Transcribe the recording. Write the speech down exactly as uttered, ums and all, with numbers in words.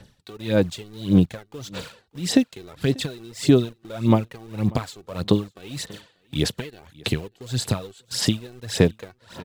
Victoria Jenny Mikakos, dice que la fecha de inicio del plan marca un gran paso para todo el país y espera que otros estados sigan de cerca